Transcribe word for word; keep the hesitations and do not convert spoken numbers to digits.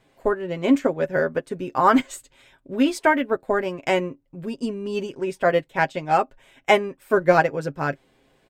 recorded an intro with her, but to be honest, we started recording and we immediately started catching up and forgot it was a podcast.